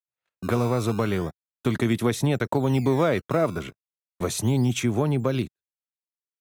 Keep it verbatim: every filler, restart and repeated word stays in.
Голова заболела. Только ведь во сне такого не бывает, правда же? Во сне ничего не болит.